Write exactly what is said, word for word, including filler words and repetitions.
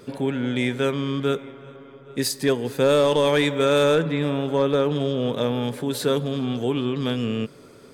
كل ذنب استغفار عباد ظلموا أنفسهم ظلما